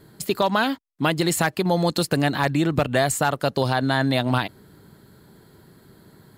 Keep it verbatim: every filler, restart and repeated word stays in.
Istiqomah, Majelis Hakim memutus dengan adil berdasar ketuhanan yang Maha